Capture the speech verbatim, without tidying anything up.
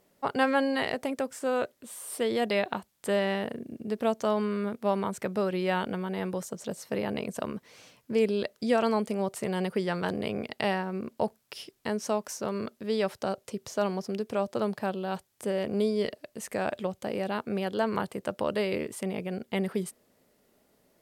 Ja, nej, men jag tänkte också säga det att eh, du pratar om vad man ska börja när man är en bostadsrättsförening som vill göra någonting åt sin energianvändning. Eh, och en sak som vi ofta tipsar om och som du pratade om, Kalle, att eh, ni ska låta era medlemmar titta på, det är sin egen energi.